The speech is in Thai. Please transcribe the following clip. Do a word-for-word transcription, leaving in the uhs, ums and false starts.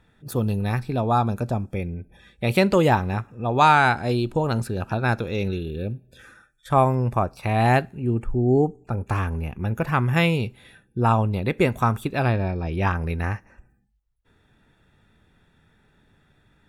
ส่วนหนึ่งนะที่เราว่ามันก็จำเป็นอย่างเช่นตัวอย่างนะเราว่าไอ้พวกหนังสือพัฒนาตัวเองหรือช่องพอดแคสต์ YouTube ต่างๆเนี่ยมันก็ทำให้เราเนี่ยได้เปลี่ยนความคิดอะไรหลายๆอย่างเลยนะ